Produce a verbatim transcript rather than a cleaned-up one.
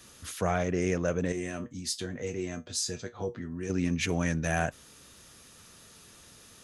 Friday, eleven a.m. Eastern, eight a.m. Pacific. Hope you're really enjoying that.